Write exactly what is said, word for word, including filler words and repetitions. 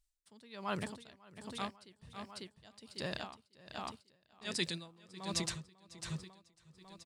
Hon tyckte om alla mina kompisar. Ja, typ. Ja, typ. Jag tyckte... Ja, jag tyckte... Man tyckte... Man tyckte...